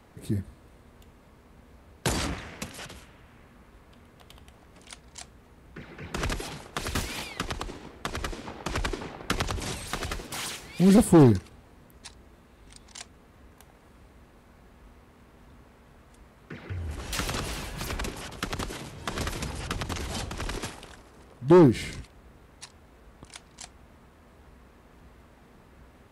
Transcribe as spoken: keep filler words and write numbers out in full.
Aqui. Um já foi. Dois.